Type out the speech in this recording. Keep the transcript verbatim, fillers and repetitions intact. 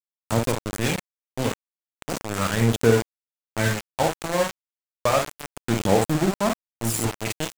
Hast du gesehen? Oh, das ist eine eingestellte Aufnahme. Das ist so richtig